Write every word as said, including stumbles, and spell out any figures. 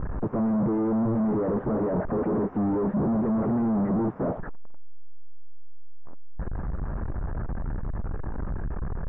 justamente en ingeniería aeroespacial, porque recibes un tema que me gusta.